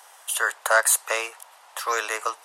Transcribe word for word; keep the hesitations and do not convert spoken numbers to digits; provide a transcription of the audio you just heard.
Is your tax paid through illegal